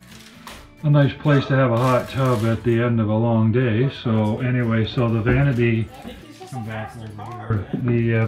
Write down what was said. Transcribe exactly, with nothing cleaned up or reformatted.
a nice place to have a hot tub at the end of a long day. So anyway, so the vanity, come back over here. The uh,